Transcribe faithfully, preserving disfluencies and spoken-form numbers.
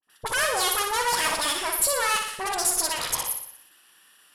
The following year saw Norway, Abigail host two more women nation chamber matches.